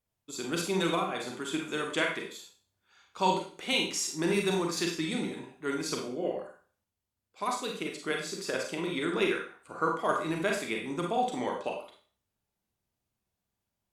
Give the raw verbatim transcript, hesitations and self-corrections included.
and risking their lives in pursuit of their objectives. Called Pinks, many of them would assist the Union during the Civil War. Possibly Kate's greatest success came a year later for her part in investigating the Baltimore plot.